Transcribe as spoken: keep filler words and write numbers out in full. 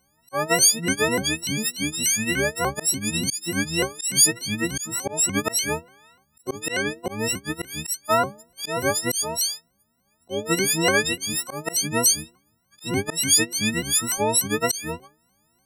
Empêcher les bons objectifs qui effectuent l'atteinte à ces limites, c'est de dire susceptible de souffrance ou de passion, auquel on ajoute le petit a, qui inverse les sens. On peut définir l'adjectif impassible ainsi, qui n'est pas susceptible de souffrance ou de passion.